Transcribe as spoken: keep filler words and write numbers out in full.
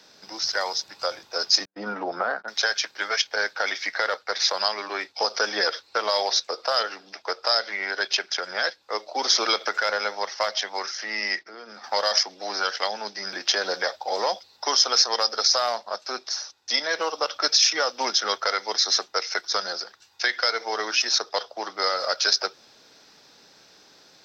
industria ospitalității din lume în ceea ce privește calificarea personalului hotelier, de la ospătari, bucătari, recepționieri. Cursurile pe care le vor face vor fi în orașul Buzeș, la unul din liceele de acolo. Cursurile se vor adresa atât tinerilor, dar cât și adulților care vor să se perfecționeze. Cei care vor reuși să parcurgă aceste